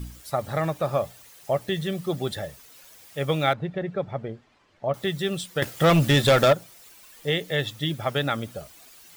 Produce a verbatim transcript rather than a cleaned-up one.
साधारणतः ऑटिज्म को बुझाए एवं आधिकारिक भावे autism spectrum disorder A S D भावे नामित।